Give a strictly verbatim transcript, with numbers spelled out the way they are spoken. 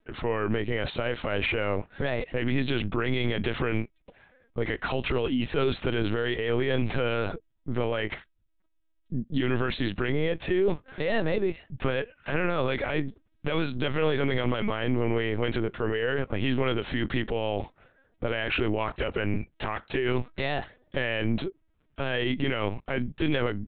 for making a sci-fi show. Right. Maybe he's just bringing a different, like a cultural ethos that is very alien to the like universe he's bringing it to. Yeah, maybe. But I don't know. Like I, that was definitely something on my mind when we went to the premiere. Like he's one of the few people that I actually walked up and talked to. Yeah. And I, you know, I didn't have a